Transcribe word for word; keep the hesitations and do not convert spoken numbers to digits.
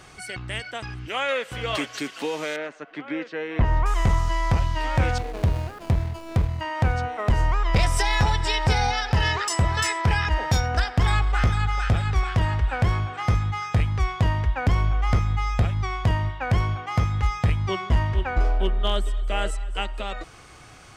setenta. E aí, fiote? Que, que porra é essa? Que beat é esse? Esse é o D J Amaro, o mais brabo da tropa. O, o, o nosso caso acaba.